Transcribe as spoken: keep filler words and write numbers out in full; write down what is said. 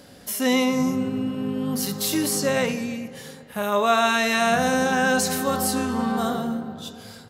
Things that you say, how I ask for too much,